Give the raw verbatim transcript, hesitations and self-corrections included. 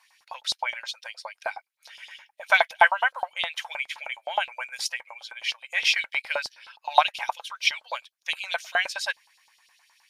post-planners and things like that. In fact, I remember in twenty twenty-one when this statement was initially issued, because a lot of Catholics were jubilant, thinking that Francis had